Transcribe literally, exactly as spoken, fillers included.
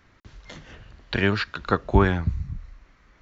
трешка какое